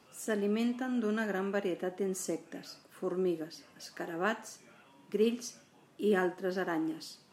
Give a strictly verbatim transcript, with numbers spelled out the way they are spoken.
S'alimenten d'una gran varietat d'insectes, formigues, escarabats, grills i altres aranyes.